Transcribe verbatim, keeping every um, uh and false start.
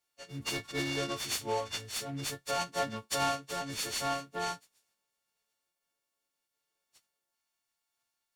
In tutti gli edifici suoni, sugli anni settanta, anni ottanta, anni sessanta.